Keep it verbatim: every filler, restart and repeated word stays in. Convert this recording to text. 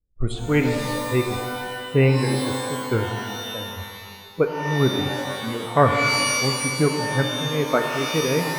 persuading him to take it, saying that it was sister. But inwardly, in your heart, won't you feel contempt for me if I take it, eh?